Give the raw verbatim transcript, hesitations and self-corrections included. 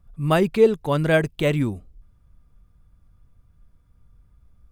Michael Conrad Carew